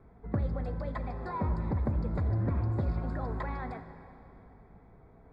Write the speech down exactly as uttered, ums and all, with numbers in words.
Wait when they waving that flag, I take it to the max and go round.